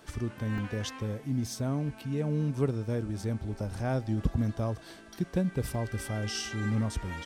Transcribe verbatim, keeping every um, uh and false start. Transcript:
Desfrutem desta emissão, que é um verdadeiro exemplo da rádio documental que tanta falta faz no nosso país.